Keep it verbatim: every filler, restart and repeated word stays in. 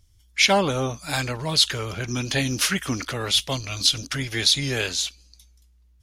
Shallow and Orozco had maintained frequent correspondence in previous years.